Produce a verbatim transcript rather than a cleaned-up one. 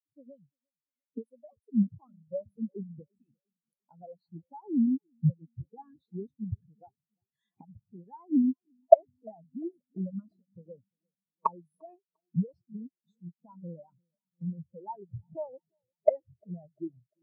ובעצם נכון, באופן עובדתי, אבל השליטה היא בנקודה שיש לי בחירה. הבחירה היא איך להגיב למה שקורה. על זה יש לי שליטה מלאה. אני יכולה לבחור איך להגיב.